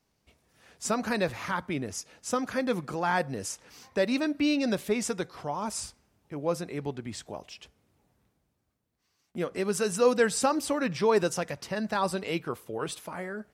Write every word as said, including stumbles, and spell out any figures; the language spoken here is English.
some kind of happiness, some kind of gladness, that even being in the face of the cross, it wasn't able to be squelched. You know, it was as though there's some sort of joy that's like a ten thousand acre forest fire,